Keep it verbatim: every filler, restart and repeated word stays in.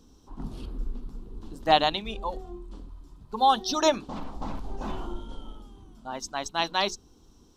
Is that enemy? Oh, come on, shoot him! Nice, nice, nice, nice.